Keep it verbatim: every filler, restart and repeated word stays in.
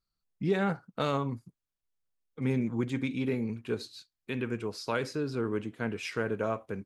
Yeah. Um, I mean, would you be eating just individual slices or would you kind of shred it up and